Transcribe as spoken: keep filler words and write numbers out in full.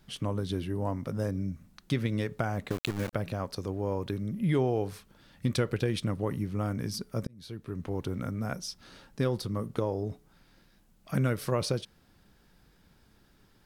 much knowledge as you want, but then giving it back or giving it back out to the world in your interpretation of what you've learned is, I think, super important. And that's the ultimate goal. I know for us, actually,